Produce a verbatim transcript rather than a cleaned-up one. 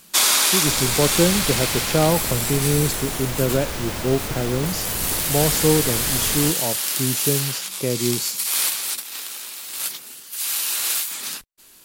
It is important to have the child continues to interact with both parents, more so than issue of tuition schedules.